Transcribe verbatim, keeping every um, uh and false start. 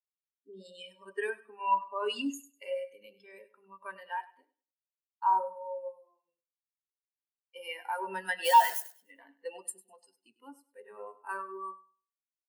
Mis otros como hobbies eh, tienen que ver como con el arte. Hago, eh, hago manualidades en general, de muchos, muchos tipos, pero hago